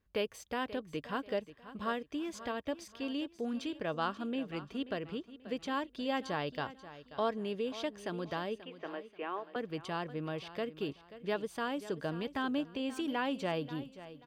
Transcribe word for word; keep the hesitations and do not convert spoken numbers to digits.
Tech startup दिखाकर भारतीय startups के लिए पूंजी प्रवाह में वृद्धि पर भी विचार किया जाएगा और निवेशक समुदाय की समस्याओं पर विचार विमर्श करके व्यवसाय सुगम्यता में तेजी लाई जाएगी।